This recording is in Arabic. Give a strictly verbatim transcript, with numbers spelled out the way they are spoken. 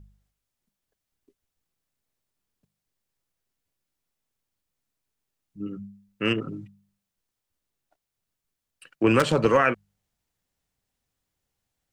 مم. مم. والمشهد الرائع